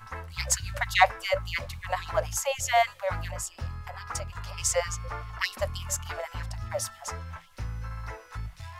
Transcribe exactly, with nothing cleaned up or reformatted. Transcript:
So we projected the during the holiday season, we were going to see an uptick in cases after Thanksgiving and after Christmas.